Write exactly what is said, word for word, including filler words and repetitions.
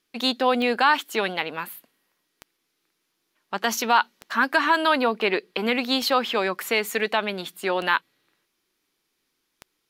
ギ投入が必要になります。私は化学反応におけるエネルギー消費を抑制するために必要な